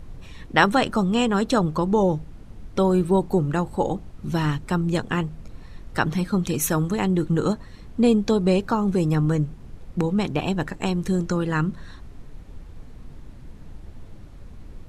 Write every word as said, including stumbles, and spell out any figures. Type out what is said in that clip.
Đã vậy còn nghe nói chồng có bồ. Tôi vô cùng đau khổ và căm giận anh. Cảm thấy không thể sống với anh được nữa, nên tôi bế con về nhà mình. Bố mẹ đẻ và các em thương tôi lắm.